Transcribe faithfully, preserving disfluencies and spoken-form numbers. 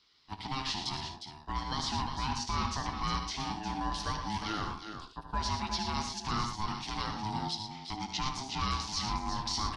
A connection to unless you're in the States and a bad team, you're most likely there. Of course, every team has its players that it cannot lose, and the chance of Giants is here in New York City.